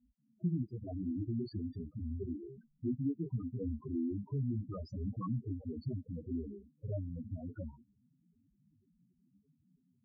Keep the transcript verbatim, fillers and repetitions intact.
ที่มีสถานีวิทยุเสียงจากคุณเรือวิทยุเพื่อความเป็นครูข้อมูลกระแสความเป็นธรรมชาติของเรือรายงานข่าว